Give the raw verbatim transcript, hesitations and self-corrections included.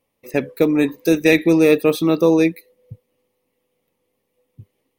heb gymryd dyddiau gwyliau dros y Nadolig?